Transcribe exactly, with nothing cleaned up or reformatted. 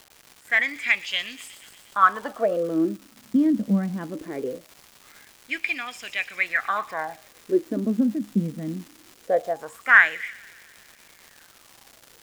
set intentions, honor the green moon, and or have a party. You can also decorate your altar with symbols of the season, such as a scythe,